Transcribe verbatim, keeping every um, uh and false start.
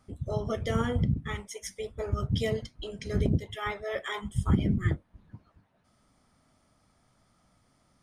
It overturned and six people were killed, including the driver and fireman.